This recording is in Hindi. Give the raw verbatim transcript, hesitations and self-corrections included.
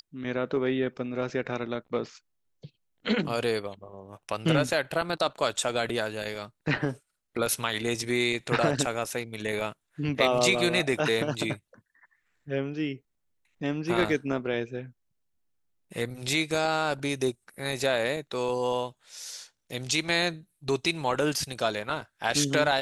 मेरा तो वही है, पंद्रह से अठारह लाख बस। अरे बाबा बाबा, पंद्रह से अठारह में तो आपको अच्छा गाड़ी आ जाएगा। प्लस माइलेज भी थोड़ा अच्छा खासा ही मिलेगा। बाबा एमजी क्यों नहीं बाबा। देखते, एमजी? एमजी, एमजी का हाँ, कितना प्राइस है? एमजी का अभी देखने जाए तो एमजी में दो तीन मॉडल्स निकाले ना। एस्टर हम्म।